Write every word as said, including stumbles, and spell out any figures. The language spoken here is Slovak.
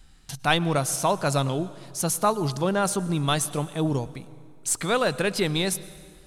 Teimuras Salkazanov sa stal už dvojnásobným majstrom Európy. Skvelé tretie miesto